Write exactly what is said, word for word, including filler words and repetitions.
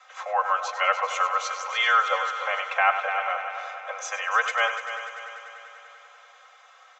for emergency medical services leaders. I was a planning captain in, a, in the city of Richmond.